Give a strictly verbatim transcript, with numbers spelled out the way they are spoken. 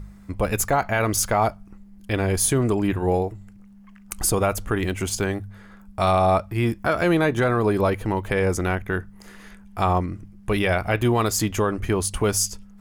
but it's got Adam Scott, and I assume the lead role, so that's pretty interesting. Uh, he, I, I mean, I generally like him okay as an actor, um, but yeah, I do want to see Jordan Peele's twist